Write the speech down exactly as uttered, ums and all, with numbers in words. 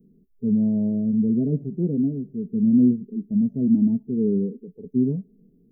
como en Volver al Futuro, ¿no? Que tenían el, el famoso almanaque de, deportivo,